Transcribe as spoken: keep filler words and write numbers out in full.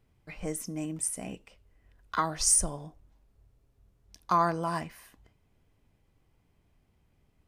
for his name's sake, our soul, our life.